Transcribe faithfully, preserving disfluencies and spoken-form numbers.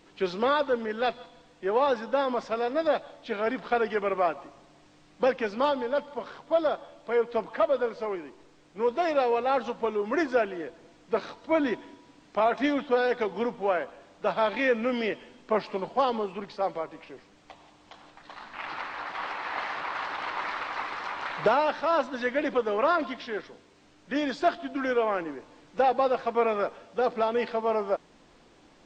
چې زما د ملت یوازې دا مسله نه ده چې غریب خلک یې برباد دي، بلکې زما ملت په خپله په یو طبقه بدل شوی دی. نو دی راولاړ شو په لومړي ځل یې د خپلې پارټۍ ورته وایه که ګروپ وایه د هغې نوم یې پښتونخوا مزدور کسان پارټي کښې شو. دا خاص د جګړې په دوران کې کښې شو. ډېرې سختې دوړې روانې وې. دا بده خبره ده، دا فلانۍ خبره ده.